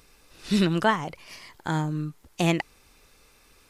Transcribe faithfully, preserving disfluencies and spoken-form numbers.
I'm glad. Um, and